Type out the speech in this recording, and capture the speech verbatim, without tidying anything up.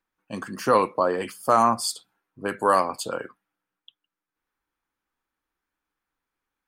and controlled by a fast vibrato.